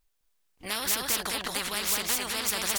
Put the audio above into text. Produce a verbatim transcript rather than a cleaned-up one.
Naos Hôtel Groupe dévoile ses nouvelles adresses